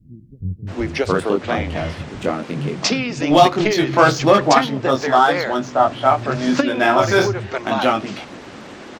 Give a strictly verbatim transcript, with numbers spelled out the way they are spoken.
We've just First Look podcast with Jonathan K. Teasing Welcome to First Look, Washington Post Live's one-stop shop for news and analysis. I'm Jonathan K.